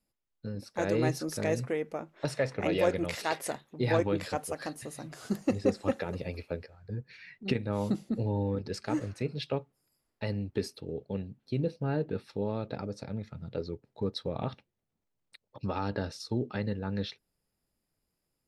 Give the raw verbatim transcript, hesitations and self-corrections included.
'N Ah, du Sky meinst 'n Sky Skyscraper. ah, Skyscraper, Ein ja, genau. Wolkenkratzer. Ja, Wolkenkratzer Wolkenkratzer. kannst du sagen. Mir ist das Wort gar nicht eingefallen grade. Hm. Genau. Und es gab im zehnten Stock ein Bistro und jedes Mal, bevor der Arbeitstag angefangen hat, also kurz vor acht, war das so eine lange Sch